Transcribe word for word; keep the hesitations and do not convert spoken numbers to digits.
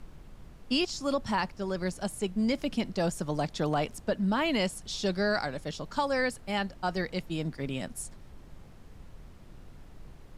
Each little pack delivers a significant dose of electrolytes, but minus sugar, artificial colors, and other iffy ingredients.